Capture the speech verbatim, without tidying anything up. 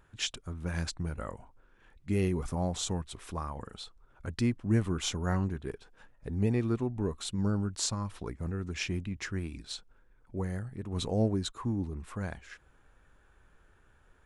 A vast meadow, gay with all sorts of flowers. A deep river surrounded it, and many little brooks murmured softly under the shady trees, where it was always cool and fresh.